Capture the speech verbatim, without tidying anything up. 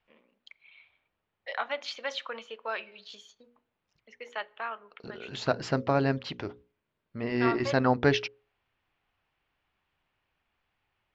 En fait, je sais pas si tu connaissais quoi U G C. Est-ce que ça te parle ou pas du Euh, tout? ça, ça me parlait un petit peu. Mais En et ça fait, n'empêche,